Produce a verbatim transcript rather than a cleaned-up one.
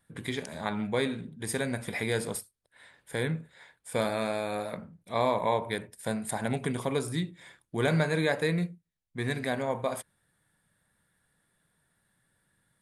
ابلكيشن على الموبايل رساله انك في الحجاز اصلا، فاهم؟ فا اه اه بجد، ف- فاحنا ممكن نخلص دي، ولما نرجع تاني بنرجع نقعد بقى